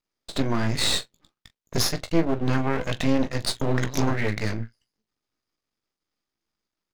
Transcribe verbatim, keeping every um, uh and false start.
demise, the city would never attain its old glory again.